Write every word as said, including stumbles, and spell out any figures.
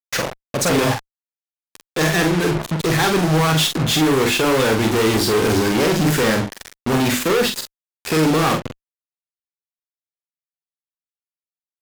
I'll tell you that. And having watched Gio Urshela every day as a, as a Yankee fan, when he first came up,